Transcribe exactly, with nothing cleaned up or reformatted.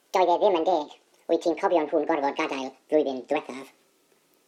Doedd e ddim yn deg. Wyt ti'n cofio'n hwn gorfod gadael blwyddyn diwethaf?